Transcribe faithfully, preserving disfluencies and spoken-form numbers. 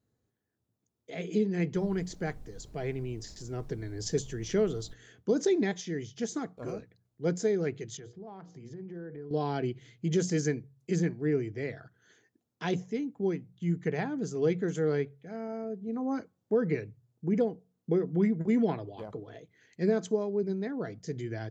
and I don't expect this by any means because nothing in his history shows us, but let's say next year he's just not good. Uh-huh. Let's say like it's just lost. He's injured a lot. He, he just isn't isn't really there. I think what you could have is the Lakers are like, uh, you know what? We're good. We don't, we're, we, we want to walk yeah. away. And that's well within their right to do that.